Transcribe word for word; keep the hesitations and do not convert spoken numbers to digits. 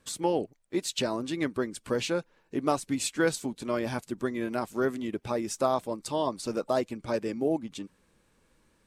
Small. It's challenging and brings pressure. It must be stressful to know you have to bring in enough revenue to pay your staff on time so that they can pay their mortgage. And